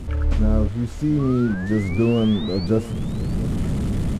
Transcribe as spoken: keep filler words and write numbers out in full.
Now, if you see me just doing, uh, just